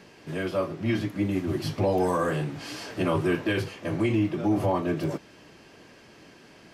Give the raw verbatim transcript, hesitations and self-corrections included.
And there's other music we need to explore, and you know, there, there's and we need to move on into the